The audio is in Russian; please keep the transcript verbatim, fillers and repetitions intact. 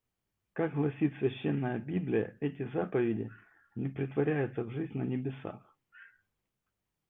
Как гласит Священная Библия, эти заповеди не претворяются в жизнь на небесах.